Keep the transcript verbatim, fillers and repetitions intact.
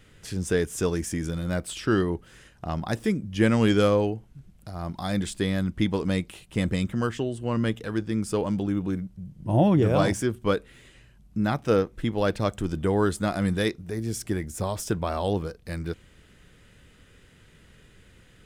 to say it's silly season, and that's true. Um, I think generally, though, um, I understand people that make campaign commercials want to make everything so unbelievably oh, yeah. divisive, but not the people I talk to at the doors. Not, I mean, they, they just get exhausted by all of it, and just